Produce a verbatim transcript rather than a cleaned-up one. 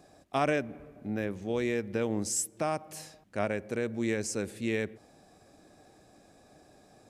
are nevoie de un stat care trebuie să fie